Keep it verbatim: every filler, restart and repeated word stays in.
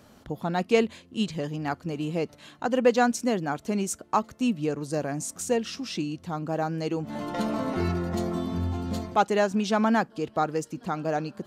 փոխանակել իր հեղինակների հետ։ Ադրբեջանցիներն արդեն իսկ ակտիվ եռուզեռ են սկսել Շուշիի թանգարաններում։ Պատերազմի ժամանակ կերպարվեստի թանգարանի